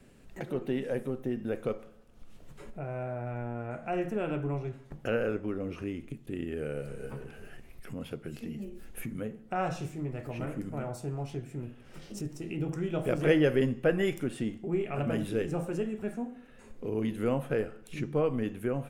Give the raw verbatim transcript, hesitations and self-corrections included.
À côté, à côté de la C O P. Euh, elle était à la boulangerie. À la, à la boulangerie qui était... Euh, comment s'appelle-t-il? Fumé. Ah, chez Fumé, d'accord. Chez Fumé. Ouais, anciennement chez Fumé. C'était, et donc lui, il en faisait... Et après, il y avait une panique aussi. Oui, alors là-bas, ils en faisaient des préfaux? Oh, il devait en faire. Je ne sais pas, mais il devait en faire.